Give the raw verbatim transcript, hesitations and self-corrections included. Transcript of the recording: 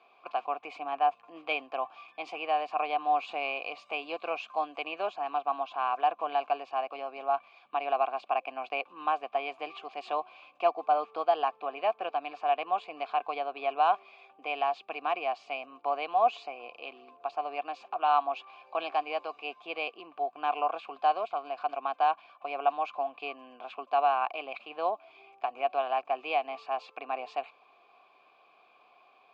cortísima edad dentro. Enseguida desarrollamos eh, este y otros contenidos. Además vamos a hablar con la alcaldesa de Collado Bielba, Mariola Vargas, para que nos dé más detalles del suceso que ha ocupado toda la actualidad, pero también les hablaremos, sin dejar Collado Bielba, de las primarias en Podemos. Eh, el pasado viernes hablábamos con el candidato que quiere impugnar los resultados, Alejandro Mata. Hoy hablamos con quien resultaba elegido candidato a la alcaldía en esas primarias, Sergio.